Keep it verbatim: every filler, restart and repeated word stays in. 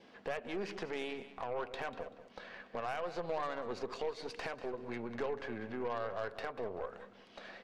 That used to be our temple. When I was a Mormon, it was the closest temple that we would go to to do our, our temple work.